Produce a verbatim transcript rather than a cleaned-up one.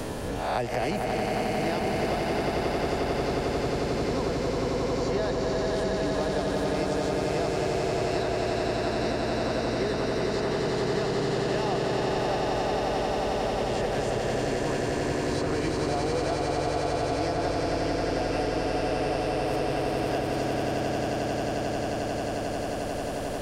al Caifa.